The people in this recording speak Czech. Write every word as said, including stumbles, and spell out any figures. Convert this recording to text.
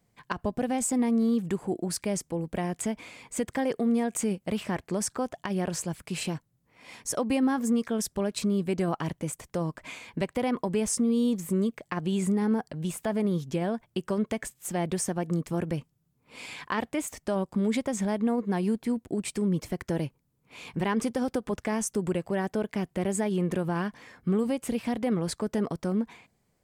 A poprvé se na ní v duchu úzké spolupráce setkali umělci Richard Loskot a Jaroslav Kyša. S oběma vznikl společný Video Artist Talk, ve kterém objasňují vznik a význam výstavených děl i kontext své dosavadní tvorby. Artist Talk můžete zhlédnout na YouTube účtu Meet Factory. V rámci tohoto podcastu bude kurátorka Tereza Jindrová mluvit s Richardem Loskotem o tom,